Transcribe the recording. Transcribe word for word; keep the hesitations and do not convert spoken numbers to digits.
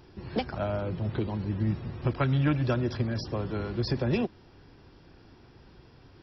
D'accord. Euh, donc dans le début, à peu près le milieu du dernier trimestre de, de cette année.